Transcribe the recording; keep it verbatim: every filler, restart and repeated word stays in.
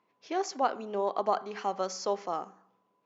Here's what we know about the harvest so far.